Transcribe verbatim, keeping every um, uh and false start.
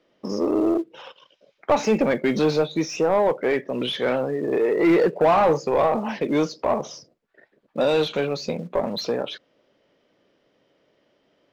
Pá, sim, também com a inteligência artificial, ok, estamos a chegar é, é, quase lá, esse passo. Mas mesmo assim, pá, não sei, acho que